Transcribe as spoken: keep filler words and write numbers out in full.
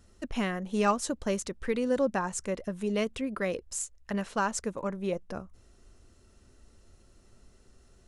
In the pan, he also placed a pretty little basket of Velletri grapes and a flask of Orvieto.